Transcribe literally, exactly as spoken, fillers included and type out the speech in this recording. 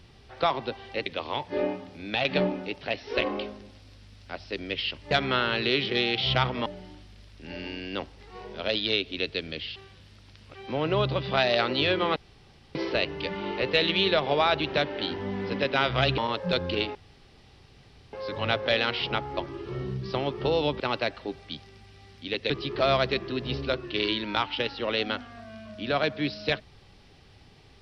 Cord est grand, maigre et très sec. Assez méchant. Gamin léger, charmant. Non, rayé qu'il était méchant. Mon autre frère, nieusement sec, était lui le roi du tapis. C'était un vrai grand toqué, ce qu'on appelle un schnappant. Son pauvre tant accroupi. Il était petit corps, était tout disloqué, il marchait sur les mains. Il aurait pu certes